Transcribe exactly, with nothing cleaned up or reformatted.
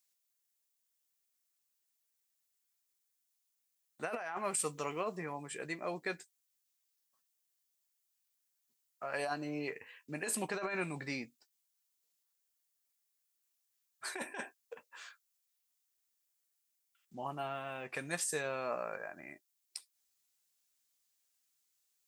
لا لا يا عم، مش الدرجات دي، هو مش قديم قوي كده. آه، يعني من اسمه كده باين انه جديد. ما انا كان نفسي آه، يعني